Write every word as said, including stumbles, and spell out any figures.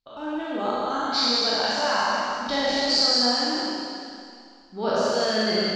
Oh, no. Well, actually, what I found, don't feel so alone. What's the little